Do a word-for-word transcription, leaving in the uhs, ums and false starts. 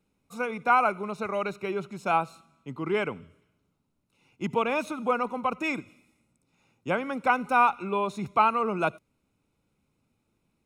evitar algunos errores que ellos quizás incurrieron. Y por eso es bueno compartir. Y a mí me encantan los hispanos, los latinos.